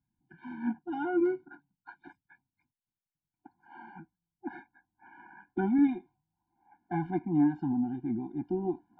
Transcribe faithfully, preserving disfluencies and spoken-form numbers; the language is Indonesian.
Tapi efeknya sebenarnya Vigo itu